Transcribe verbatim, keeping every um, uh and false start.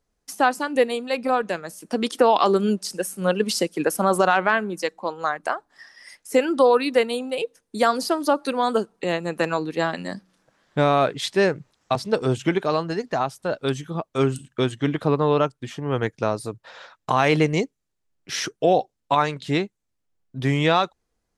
İstersen deneyimle gör demesi. Tabii ki de o alanın içinde sınırlı bir şekilde sana zarar vermeyecek konularda. Senin doğruyu deneyimleyip yanlıştan uzak durmana da e, neden olur yani. Ya işte aslında özgürlük alanı dedik de aslında özgür, öz- özgürlük alanı olarak düşünmemek lazım. Ailenin şu, o anki dünya